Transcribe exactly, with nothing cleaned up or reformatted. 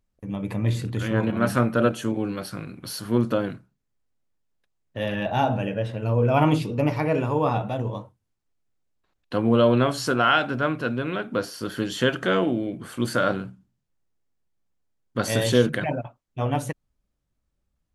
ما بيكملش ست شهور يعني كمان. مثلا ثلاث شهور مثلا بس فول تايم. آه، اقبل يا باشا، لو لو انا مش قدامي حاجه اللي هو هقبله اه. طب ولو نفس العقد ده متقدم لك بس في الشركة وبفلوس أقل، بس في آه، الشركة شركة. لو لو نفس